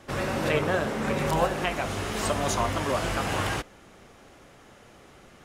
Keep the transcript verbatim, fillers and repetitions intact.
เทรนเนอร์เป็นโค้ชให้กับสโมสรตำรวจครับ